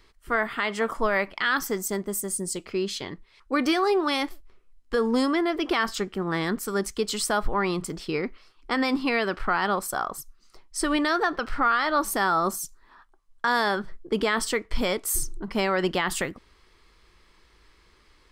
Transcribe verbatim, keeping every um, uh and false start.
for hydrochloric acid synthesis and secretion. We're dealing with the lumen of the gastric gland, so let's get yourself oriented here. And then here are the parietal cells. So we know that the parietal cells of the gastric pits, okay, or the gastric